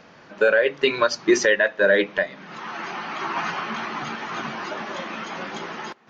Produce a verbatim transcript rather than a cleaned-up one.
The right thing must be said at the right time.